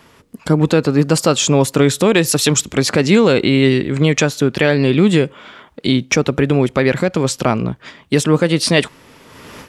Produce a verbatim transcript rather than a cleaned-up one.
Как будто это достаточно острая история со всем, что происходило, и в ней участвуют реальные люди, и что-то придумывать поверх этого странно. Если вы хотите снять